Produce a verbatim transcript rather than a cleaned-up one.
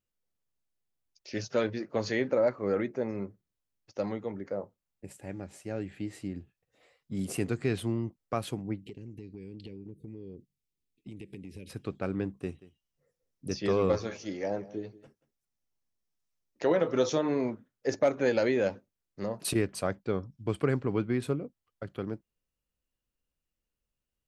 Sí, está difícil. Conseguir trabajo ahorita en- está muy complicado. Está demasiado difícil. Y siento que es un paso muy grande, weón, ya uno como independizarse totalmente de Sí, es un paso todo. gigante. Qué bueno, pero son, es parte de la vida, ¿no? Sí, exacto. Vos, por ejemplo, vos vivís solo actualmente.